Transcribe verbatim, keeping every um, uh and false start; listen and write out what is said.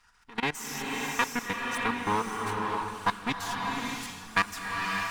It is the book on which